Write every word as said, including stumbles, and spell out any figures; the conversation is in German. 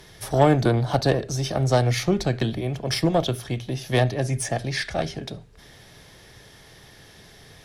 Freundin hatte sich an seine Schulter gelehnt und schlummerte friedlich, während er sie zärtlich streichelte.